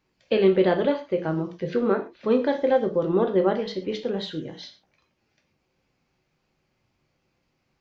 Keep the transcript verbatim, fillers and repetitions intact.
El emperador azteca Moctezuma fue encarcelado por mor de varias epístolas suyas.